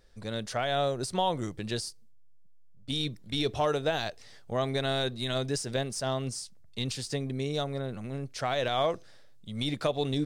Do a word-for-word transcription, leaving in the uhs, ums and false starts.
I'm going to try out a small group and just be be a part of that. Or I'm going to, you know, this event sounds interesting to me. I'm going to I'm going to try it out. You meet a couple new